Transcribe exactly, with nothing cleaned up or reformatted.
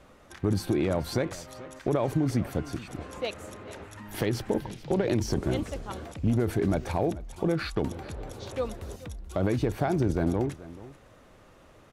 Würdest du eher auf Sex oder auf Musik verzichten? Sex. Facebook oder Instagram? Instagram. Lieber für immer taub oder stumm? Stumm. Bei welcher Fernsehsendung